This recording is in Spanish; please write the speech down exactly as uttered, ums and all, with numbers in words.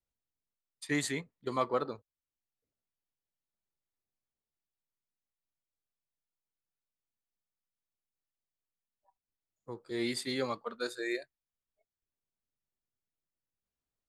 Sí, sí, yo me acuerdo. Ok, sí, yo me acuerdo de ese día.